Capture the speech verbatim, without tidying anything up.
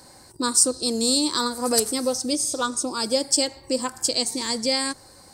masuk ini, alangkah baiknya Bos Bis langsung aja chat pihak C S-nya aja.